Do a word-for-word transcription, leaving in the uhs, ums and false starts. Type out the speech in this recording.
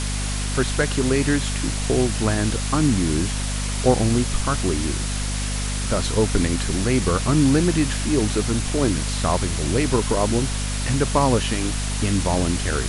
for speculators to hold land unused or only partly used, thus opening to labor unlimited fields of employment, solving the labor problem and abolishing involuntary